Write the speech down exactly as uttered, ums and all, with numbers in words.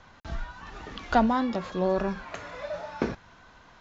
команда флора